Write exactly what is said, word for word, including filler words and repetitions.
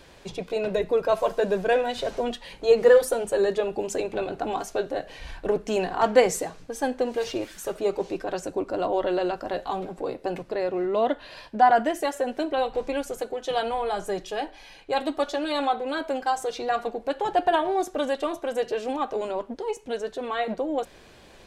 disciplină de culca foarte devreme și atunci e greu să înțelegem cum să implementăm astfel de rutine. Adesea se întâmplă și să fie copii care se culcă la orele la care au nevoie pentru creierul lor, dar adesea se întâmplă ca copilul să se culce la nouă, la zece, iar după ce noi am adunat în casă și le-am făcut pe toate, pe la unsprezece, unsprezece jumate, uneori doisprezece, mai două.